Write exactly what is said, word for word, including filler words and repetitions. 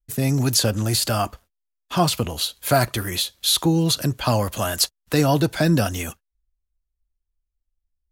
everything would suddenly stop. Hospitals, factories, schools, and power plants, they all depend on you.